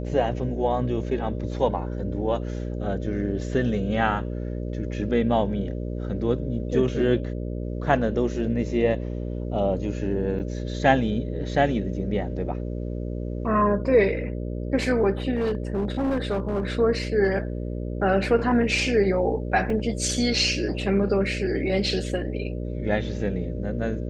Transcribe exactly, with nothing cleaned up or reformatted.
自然风光就非常不错嘛，很多呃就是森林呀，就植被茂密，很多你就是看的都是那些呃就是山里山里的景点，对吧？啊，对，就是我去腾冲的时候说是呃说他们是有百分之七十全部都是原始森林。原始森林，那那